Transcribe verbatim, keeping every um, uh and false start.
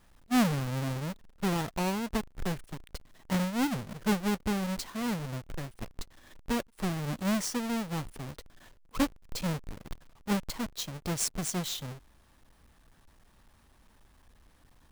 You know men who are all but perfect, and women who would be entirely perfect, but for an easily ruffled, quick-tempered, or touchy disposition.